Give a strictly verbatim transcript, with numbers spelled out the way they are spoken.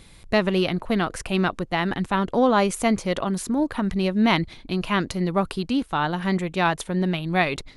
Beverly and Quinnox came up with them and found all eyes centered on a small company of men encamped in the rocky defile a hundred yards from the main road.